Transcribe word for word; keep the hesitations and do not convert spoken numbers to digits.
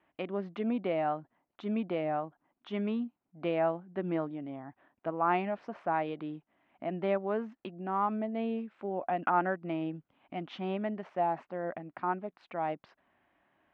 It was Jimmie Dale, Jimmie Dale, Jimmie Dale the millionaire, the lion of society, and there was ignominy for an honored name, and shame and disaster and convict stripes